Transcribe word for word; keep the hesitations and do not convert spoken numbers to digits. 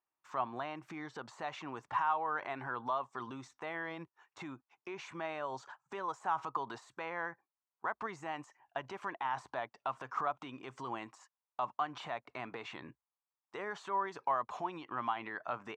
From Lanfear's obsession with power and her love for Lews Therin to Ishmael's philosophical despair, represents a different aspect of the corrupting influence of unchecked ambition. Their stories are a poignant reminder of the